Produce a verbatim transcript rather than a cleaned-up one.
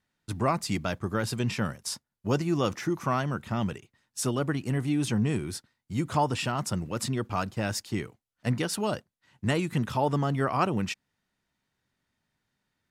Is brought to you by Progressive Insurance. Whether you love true crime or comedy, celebrity interviews or news, you call the shots on what's in your podcast queue. And guess what? Now you can call them on your auto insurance.